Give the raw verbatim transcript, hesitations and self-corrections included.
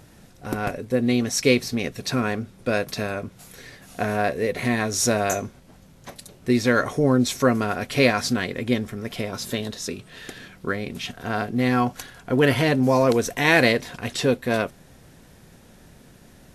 Uh, the name escapes me at the time, but uh, uh, it has... Uh, these are horns from a, a Chaos Knight, again from the Chaos Fantasy range. Uh, now, I went ahead and while I was at it, I took... Uh,